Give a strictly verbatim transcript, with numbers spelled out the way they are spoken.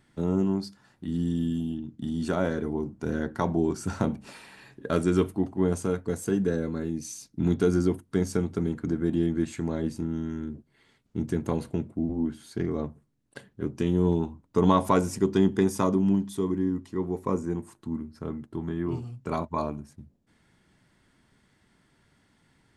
anos e, e já era, ou até acabou, sabe? Às vezes eu fico com essa, com essa ideia, mas muitas vezes eu fico pensando também que eu deveria investir mais em, em tentar uns concursos, sei lá. Eu tenho, tô numa fase assim que eu tenho pensado muito sobre o que eu vou fazer no futuro, sabe? Tô meio Uhum. travado, assim.